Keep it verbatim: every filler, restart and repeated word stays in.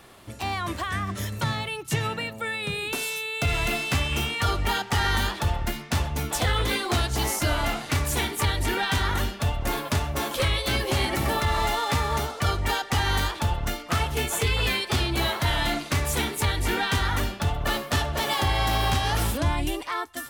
Empire, fighting to be free. Oh, Papa, tell me what you saw. Ten times around, can you hear the call? Oh, Papa, I can see it in your eye. Ten times around, ba ba ba da. Flying out the